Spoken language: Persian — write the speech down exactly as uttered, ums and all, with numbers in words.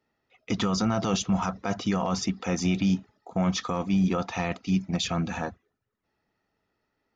اجازه نداشت محبت یا آسیب‌پذیری، کنجکاوی یا تردید نشان دهد.